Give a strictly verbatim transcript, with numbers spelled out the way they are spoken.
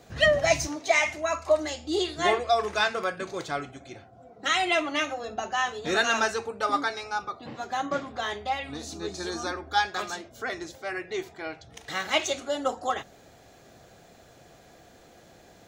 Ngachi muchatu wa comedy. Olugando badde ko kyalujukira. Naina munanga we mbagami. Era namaze kudda wakane ngamba. Mbagamba Luganda. Netereza Luganda, my friend, is very difficult. Kakati tugenda okukola.